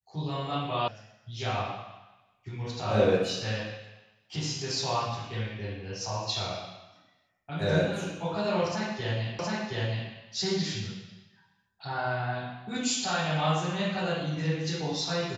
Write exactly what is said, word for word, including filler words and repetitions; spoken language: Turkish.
kullanılan bazı yağ, yumurta, Evet. işte kesinlikle soğan Türk yemeklerinde, salça. Abi bunlar Evet. o kadar ortak ki yani, ortak ki yani şey düşünün. Eee üç tane malzemeye kadar indirebilecek olsaydın